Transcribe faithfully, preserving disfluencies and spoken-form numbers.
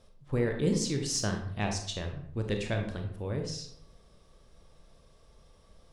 "Where is your son?" asked Jem, with a trembling voice.